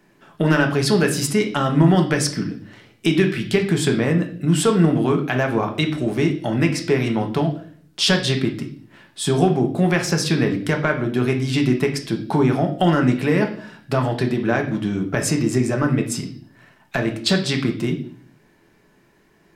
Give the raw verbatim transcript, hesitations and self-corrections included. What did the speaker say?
On a l'impression d'assister à un moment de bascule. Et depuis quelques semaines, nous sommes nombreux à l'avoir éprouvé en expérimentant ChatGPT. Ce robot conversationnel capable de rédiger des textes cohérents en un éclair, d'inventer des blagues ou de passer des examens de médecine. Avec ChatGPT,